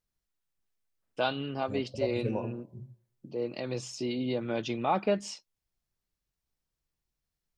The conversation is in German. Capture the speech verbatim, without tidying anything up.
Dann habe ja, ich den, den M S C I Emerging Markets.